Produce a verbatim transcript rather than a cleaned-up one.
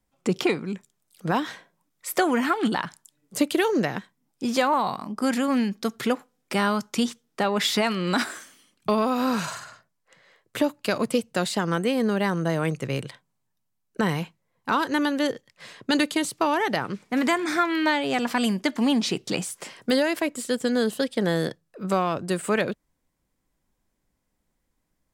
jättekul. Va? Storhandla. Tycker du om det? Ja, gå runt och plocka och titta och känna. Åh, oh, plocka och titta och känna, det är nog det enda jag inte vill. Nej. Ja, nej men vi men du kan ju spara den. Nej, men den hamnar i alla fall inte på min shitlist. Men jag är faktiskt lite nyfiken i vad du får ut.